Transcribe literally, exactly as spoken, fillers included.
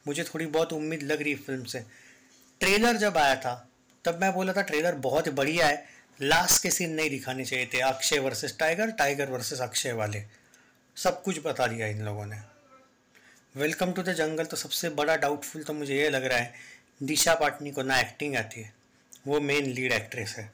मुझे थोड़ी बहुत उम्मीद लग रही फिल्म से। ट्रेलर जब आया था तब मैं बोला था ट्रेलर बहुत बढ़िया है, लास्ट के सीन नहीं दिखाने चाहिए थे, Akshay versus tiger, tiger versus Akshay वाले, सब कुछ बता दिया इन लोगों ने। वेलकम टू द जंगल तो सबसे बड़ा डाउटफुल तो मुझे ये लग रहा है दिशा पाटनी को ना एक्टिंग आती है, वो मेन लीड एक्ट्रेस है।